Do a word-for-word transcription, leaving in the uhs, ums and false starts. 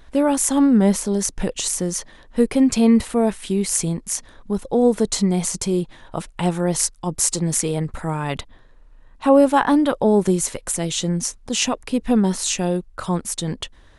There are some merciless purchasers who contend for a few cents with all the tenacity of avarice, obstinacy, and pride. However, under all these vexations, the shopkeeper must show constant,